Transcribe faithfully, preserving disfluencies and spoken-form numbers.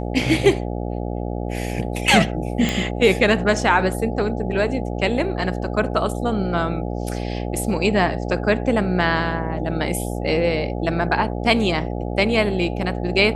هي كانت بشعة، بس انت وانت دلوقتي بتتكلم انا افتكرت اصلا آم، اسمه ايه ده، افتكرت لما لما اس... آه، لما بقى التانية التانية اللي كانت جاية